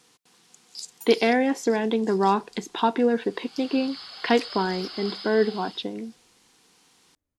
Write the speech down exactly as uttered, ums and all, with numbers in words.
The area surrounding the rock is popular for picnicking, kite flying and bird watching.